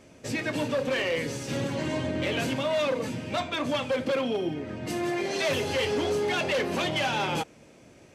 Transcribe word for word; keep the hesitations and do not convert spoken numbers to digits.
siete punto tres, el animador number one del Perú, el que nunca te falla.